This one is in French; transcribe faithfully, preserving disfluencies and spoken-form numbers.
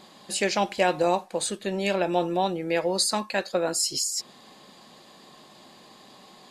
Monsieur Jean-Pierre Door, pour soutenir l'amendement numéro cent quatre-vingt-six.